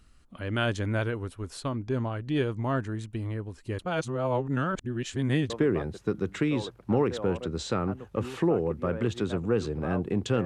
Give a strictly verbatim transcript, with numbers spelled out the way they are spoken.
I imagine that it was with some dim idea of Marjorie's being able to get experience that the trees, more exposed to the sun, are flawed by blisters of resin and internal